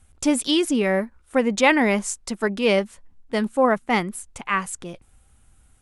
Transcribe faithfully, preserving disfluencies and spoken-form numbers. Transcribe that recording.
'Tis easier for the generous to forgive than for offense to ask it.